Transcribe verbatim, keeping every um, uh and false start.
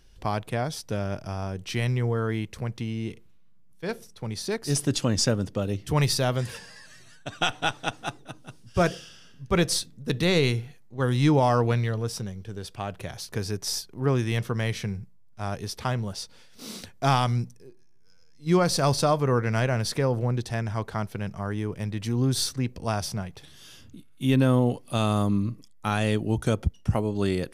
podcast, uh, uh, January twenty-fifth, twenty-sixth. It's the twenty-seventh, buddy. twenty-seventh. but but it's the day where you are when you're listening to this podcast, because it's really the information uh, is timeless. Um, U S El Salvador tonight, on a scale of one to ten, how confident are you? And did you lose sleep last night? You know, um, I woke up probably at